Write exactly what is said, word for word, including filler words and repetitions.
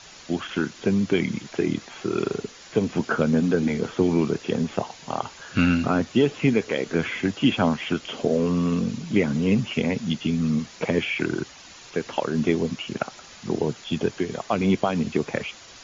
不是针对于这一次政府可能的那个收入的减少啊。嗯啊 ，G S T 的改革实际上是从两年前已经开始在讨论这个问题了。如果记得对了，二零一八年就开始。